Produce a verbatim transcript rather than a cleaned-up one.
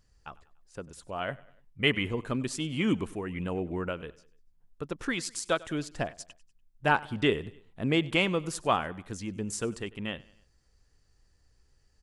"Out," said the squire. "Maybe he'll come to see you before you know a word of it." But the priest stuck to his text. That he did, and made game of the squire because he had been so taken in.